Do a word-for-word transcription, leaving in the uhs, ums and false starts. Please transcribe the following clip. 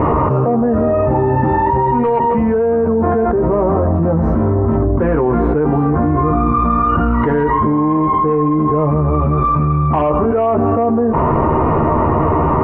No quiero que te vayas, pero sé muy bien que tú te irás. Abrázame.